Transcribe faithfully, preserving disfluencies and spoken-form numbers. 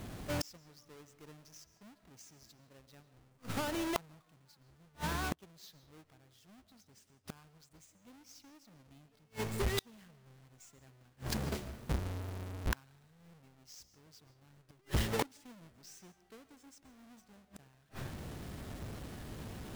Somos dois grandes cúmplices de um grande amor. Amor que nos uniu, que nos chamou para juntos desfrutarmos desse delicioso momento que é amar e ser amado. Ah, meu esposo amado, confirmo em você todas as palavras do altar.